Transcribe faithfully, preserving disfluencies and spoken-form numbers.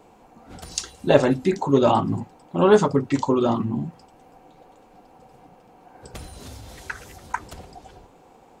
Lei fa il piccolo danno. Allora lei fa quel piccolo danno.